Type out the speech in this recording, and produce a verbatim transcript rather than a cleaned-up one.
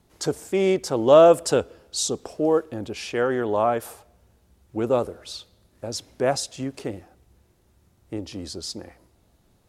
to feed, to love, to support, and to share your life with others as best you can. In Jesus' name.